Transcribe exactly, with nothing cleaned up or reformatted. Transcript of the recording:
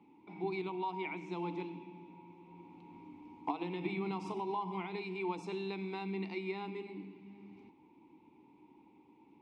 إلى الله عز وجل. قال نبينا صلى الله عليه وسلم: ما من أيام